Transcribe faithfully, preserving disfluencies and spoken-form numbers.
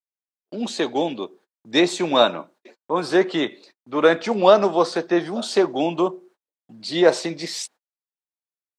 um segundo desse um ano. Vamos dizer que durante um ano você teve um segundo de, assim, de